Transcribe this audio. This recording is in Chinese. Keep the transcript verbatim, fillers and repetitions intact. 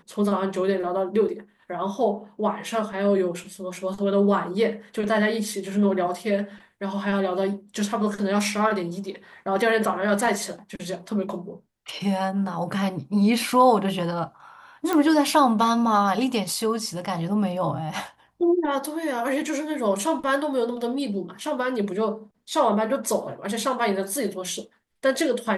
从早上九点聊到六点，然后晚上还要有什么什么所谓的晚宴，就是大家一起就是那种聊天，然后还要聊到就差不多可能要十二点一点，然后第二天早上要再起来，就是这样，特别恐怖。天呐，我看你你一说，我就觉得你怎么就在上班吗？一点休息的感觉都没有哎。对呀，对呀，而且就是那种上班都没有那么多密度嘛，上班你不就上完班就走了嘛，而且上班也在自己做事，但这个团